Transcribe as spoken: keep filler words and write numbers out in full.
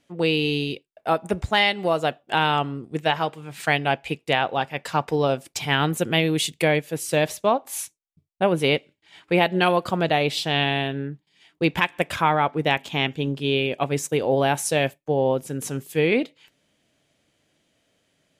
we uh, the plan was I um with the help of a friend I picked out like a couple of towns that maybe we should go for surf spots. That was it. We had no accommodation. We packed the car up with our camping gear, obviously all our surfboards and some food.